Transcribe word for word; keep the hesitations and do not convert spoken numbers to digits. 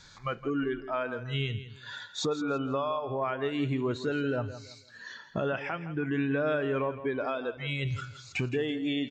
rahmatul lil alamin sallallahu alaihi wasallam. Alhamdulillahi rabbil alamin. Today is